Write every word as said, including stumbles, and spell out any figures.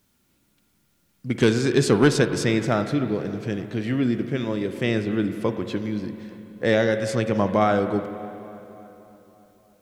Because it's a risk at the same time too to go independent, because you really depend on your fans to really fuck with your music. Hey, I got this link in my bio. Go